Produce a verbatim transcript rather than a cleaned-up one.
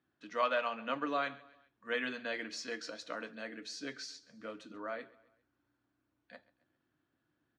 To draw that on a number line, greater than negative six, I start at negative six and go to the right.